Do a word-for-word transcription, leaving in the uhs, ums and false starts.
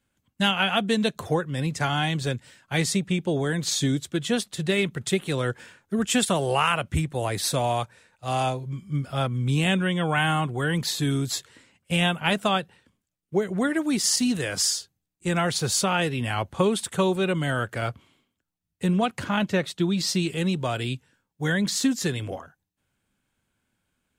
Now, I've been to court many times, and I see people wearing suits, but just today in particular, there were just a lot of people I saw uh, uh, meandering around, wearing suits, and I thought, where where do we see this in our society now, post-COVID America? In what context do we see anybody wearing suits anymore?